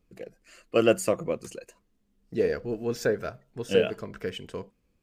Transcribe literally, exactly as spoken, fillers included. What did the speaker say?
Okay, but let's talk about this later. Yeah, yeah, we'll we'll save that. We'll save yeah. the complication talk.